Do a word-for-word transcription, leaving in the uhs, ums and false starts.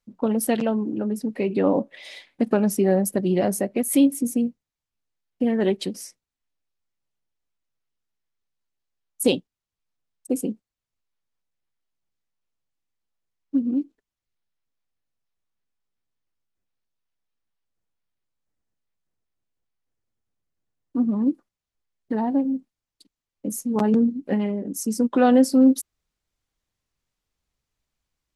conocer lo, lo mismo que yo he conocido en esta vida. O sea que sí, sí, sí, tiene derechos. Sí, sí, sí. Ujú. Ujú. Claro, es igual, eh, si es un clon, es un